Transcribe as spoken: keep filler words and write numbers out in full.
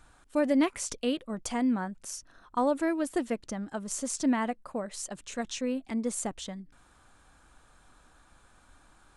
For the next eight or ten months, Oliver was the victim of a systematic course of treachery and deception.